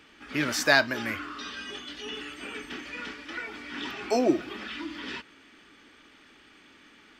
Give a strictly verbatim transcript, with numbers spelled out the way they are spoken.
He's gonna stab at me. Ooh.